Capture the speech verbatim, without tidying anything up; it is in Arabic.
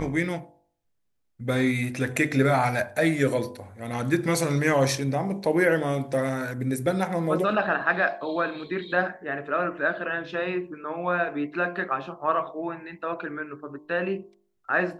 وبينه بيتلكك لي بقى على اي غلطه. يعني عديت مثلا مية وعشرين، ده عم الطبيعي، ما انت بالنسبه لنا احنا بص الموضوع. اقول لك على حاجه، هو المدير ده يعني في الاول وفي الاخر انا شايف ان هو بيتلكك عشان حوار اخوه ان انت واكل منه، فبالتالي عايز